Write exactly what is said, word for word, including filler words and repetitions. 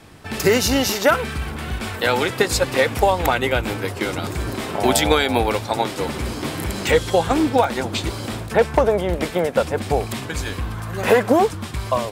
대신시장? 야, 우리 때 진짜 대포항 많이 갔는데, 기현아. 어. 오징어회 먹으러 강원도. 대포 항구 아니야, 혹시? 대포 느낌, 느낌 있다, 대포. 그치? 대구? 아,